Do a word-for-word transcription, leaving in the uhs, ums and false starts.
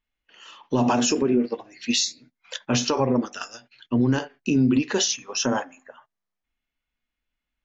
La part superior de l'edifici es troba rematada amb una imbricació ceràmica.